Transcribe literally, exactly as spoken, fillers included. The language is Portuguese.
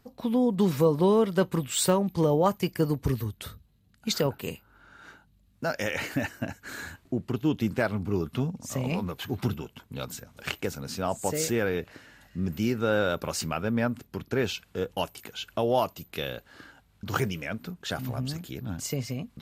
Cálculo do valor da produção pela ótica do produto. Isto é o quê? Não, é... O produto interno bruto, ou, o produto, melhor dizendo, a riqueza nacional pode Sim. ser medida aproximadamente por três uh, óticas. A ótica do rendimento, que já falámos uhum. aqui, não é? Sim, sim.